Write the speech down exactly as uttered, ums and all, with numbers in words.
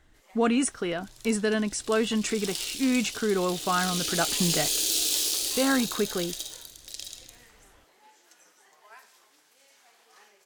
What is clear is that an explosion triggered a huge crude oil fire on the production deck. Very quickly.